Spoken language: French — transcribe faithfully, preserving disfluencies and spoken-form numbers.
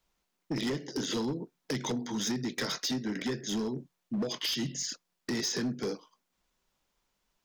Lietzau est composé des quartiers de Lietzau, Mortschitz et Semper.